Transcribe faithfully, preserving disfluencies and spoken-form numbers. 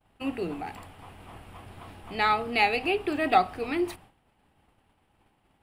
New toolbar. Now navigate to the documents